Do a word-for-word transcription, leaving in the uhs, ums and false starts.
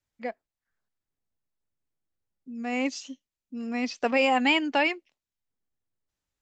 جا- ماشي. ماشي، طب هي امان طيب؟